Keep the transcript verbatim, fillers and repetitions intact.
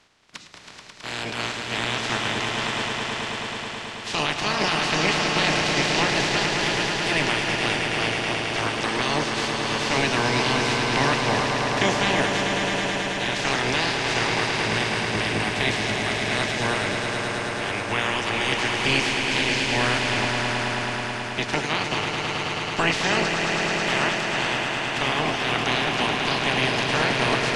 So I thought about it, and here's the plan. These markets, anybody can play. The Ramones, showing the Ramones hardcore. Two fingers. And I showed them that, and I went to make notations of what the notes were, and where all the major keys were. He took off on it. Pretty soon, Eric, Tom, and a band on Pop Any and the Turn.